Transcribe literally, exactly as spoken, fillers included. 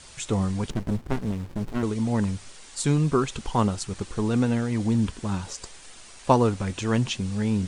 storm, which had been threatening from early morning, soon burst upon us with a preliminary wind blast, followed by drenching rain